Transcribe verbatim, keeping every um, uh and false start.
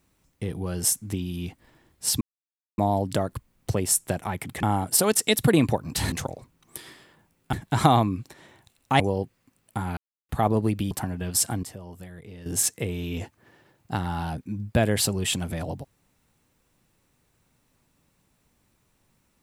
it was the small, dark place that I could... Uh, so it's it's pretty important to control. Um, I will uh, probably be alternatives until there is a uh, better solution available.